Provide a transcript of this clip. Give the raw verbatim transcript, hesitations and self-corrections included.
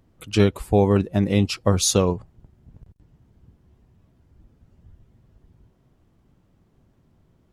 Jerk forward an inch or so.